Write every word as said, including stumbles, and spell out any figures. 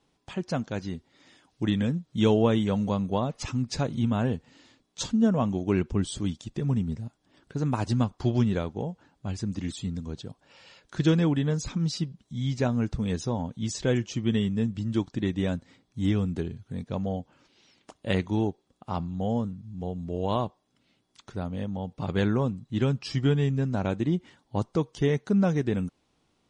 팔 장까지 우리는 여호와의 영광과 장차 임할 천년왕국을 볼 수 있기 때문입니다. 그래서 마지막 부분이라고 말씀드릴 수 있는 거죠. 그 전에 우리는 삼십이 장을 통해서 이스라엘 주변에 있는 민족들에 대한 예언들, 그러니까 뭐 애굽, 암몬, 뭐 모압, 그 다음에 뭐 바벨론, 이런 주변에 있는 나라들이 어떻게 끝나게 되는가,